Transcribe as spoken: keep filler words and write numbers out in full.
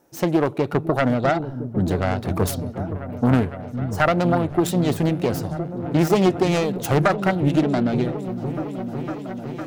슬기롭게 극복하는 해가 문제가 될 것입니다. 오늘 사람의 몸을 입고 오신 예수님께서 일생일대의 절박한 위기를 만나게